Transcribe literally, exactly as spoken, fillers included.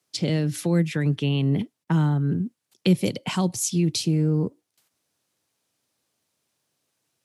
for drinking, um, if it helps you to